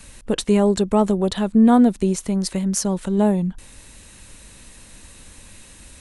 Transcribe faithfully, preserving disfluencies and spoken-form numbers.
But the elder brother would have none of these things for himself alone.